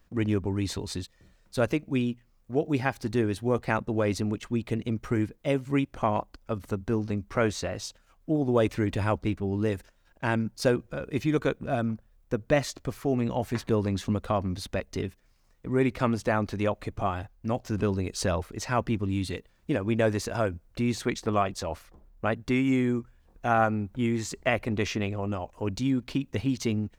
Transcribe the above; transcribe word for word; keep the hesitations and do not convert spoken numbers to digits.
renewable resources. So I think we what we have to do is work out the ways in which we can improve every part of the building process all the way through to how people will live. Um, so uh, if you look at um, the best performing office buildings from a carbon perspective, it really comes down to the occupier, not to the building itself. It's how people use it. You know, we know this at home. Do you switch the lights off, right? Do you um, use air conditioning or not? Or do you keep the heating